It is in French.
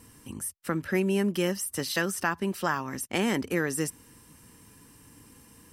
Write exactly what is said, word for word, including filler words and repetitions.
From premium gifts to show-stopping flowers and irresistible